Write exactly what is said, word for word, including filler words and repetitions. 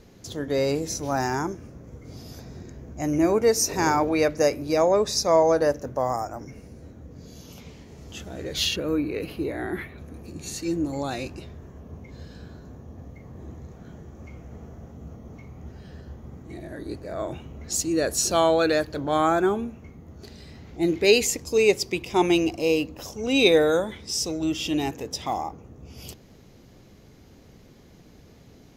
Yesterday's lamb. And notice how we have that yellow solid at the bottom. Try to show you here. You can see in the light. There you go. See that solid at the bottom? And basically it's becoming a clear solution at the top.